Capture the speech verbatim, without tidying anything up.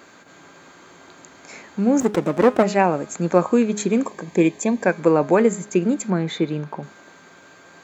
музыка добро пожаловать неплохую вечеринку как перед тем как была более застегните мою ширинку